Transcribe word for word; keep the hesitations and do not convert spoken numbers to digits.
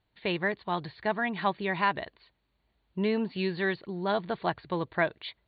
favorites while discovering healthier habits. Noom's users love the flexible approach,